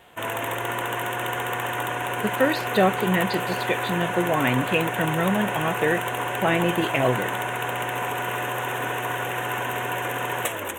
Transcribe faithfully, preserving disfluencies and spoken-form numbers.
The first documented description of the wine came from Roman author Pliny the Elder.